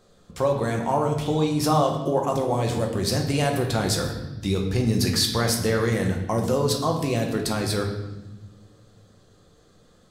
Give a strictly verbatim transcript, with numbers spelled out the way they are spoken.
program are employees of or otherwise represent the advertiser. The opinions expressed therein are those of the advertiser